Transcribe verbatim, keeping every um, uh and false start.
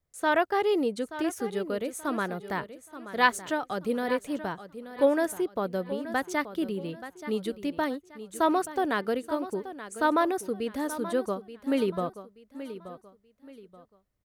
ସରକାରୀ ନିଯୁକ୍ତି ସୁଯୋଗରେ ସମାନତା, ରାଷ୍ଟ୍ର ଅଧୀନରେ ଥିବା କୌଣସି ପଦବୀ ବା ଚାକିରିରେ ନିଯୁକ୍ତି ପାଇଁ ସମସ୍ତ ନାଗରିକଙ୍କୁ ସମାନ ସୁବିଧା ସୁଯୋଗ ମିଳିବ।